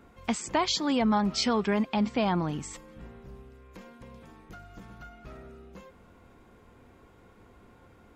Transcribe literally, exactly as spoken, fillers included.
especially among children and families.